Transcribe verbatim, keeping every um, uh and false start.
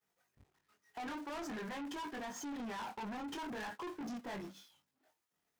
Elle oppose le vainqueur de la Serie A au vainqueur de la Coupe d'Italie.